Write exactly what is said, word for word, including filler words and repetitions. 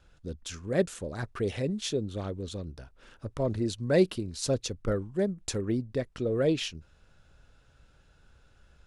the dreadful apprehensions I was under upon his making such a peremptory declaration.